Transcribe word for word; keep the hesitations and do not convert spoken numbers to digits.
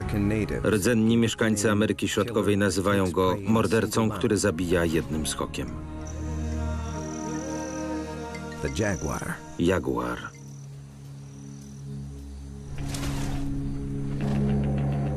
Rdzenni mieszkańcy Ameryki Środkowej nazywają go mordercą, który zabija jednym skokiem. Jaguar.